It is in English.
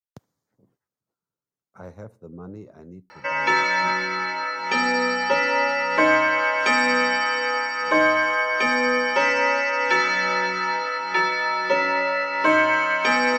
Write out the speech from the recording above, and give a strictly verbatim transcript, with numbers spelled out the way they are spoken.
I have the money I need to buy a